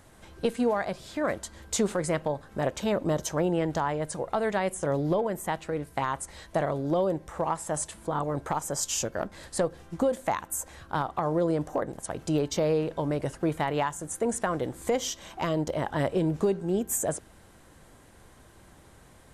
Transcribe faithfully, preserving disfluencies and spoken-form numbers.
If you are adherent to, for example, Mediter- Mediterranean diets or other diets that are low in saturated fats, that are low in processed flour and processed sugar, so good fats uh, are really important. That's why D H A, omega three fatty acids, things found in fish and uh, in good meats as